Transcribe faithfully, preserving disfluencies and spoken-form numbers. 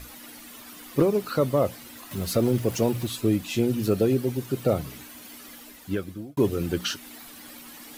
Prorok Habakuk na samym początku swojej księgi zadaje Bogu pytanie: jak długo będę krzyczał?